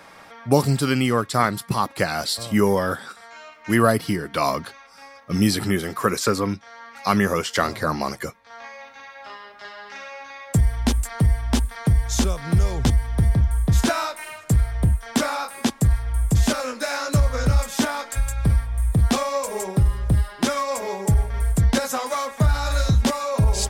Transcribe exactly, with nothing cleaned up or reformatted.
Welcome to the New York Times Popcast, oh. your We Write Here, dog, a music news and criticism. I'm your host, John Caramonica. Something new. Stop, drop, shut them down, open up shop. Oh, no, that's how rough riders roll.